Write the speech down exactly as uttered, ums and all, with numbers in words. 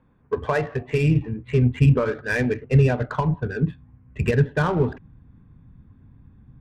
Replace the T's in Tim Tebow's name with any other consonant to get a Star Wars